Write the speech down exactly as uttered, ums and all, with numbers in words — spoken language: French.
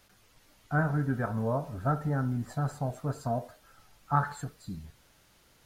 un rue de Vernois, vingt et un mille cinq cent soixante Arc-sur-Tille